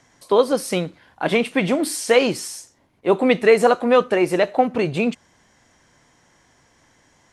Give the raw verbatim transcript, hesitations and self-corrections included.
gostoso assim. A gente pediu um seis. Eu comi três, ela comeu três. Ele é compridinho.